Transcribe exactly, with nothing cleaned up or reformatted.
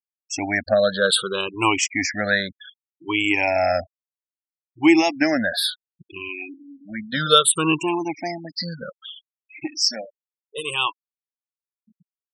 So we apologize for that. No excuse, really. We, uh, we love doing this. And we do love spending time with our family, too, though. So, anyhow,